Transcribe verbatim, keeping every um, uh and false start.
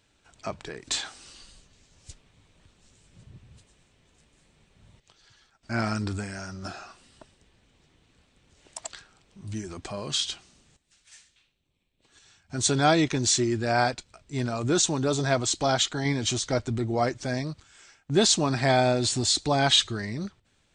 update. And then view the post. And so now you can see that, you know, this one doesn't have a splash screen. It's just got the big white thing. This one has the splash screen.